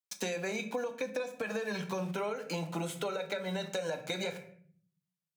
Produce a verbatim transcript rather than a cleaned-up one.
Este vehículo que tras perder el control incrustó la camioneta en la que viajaba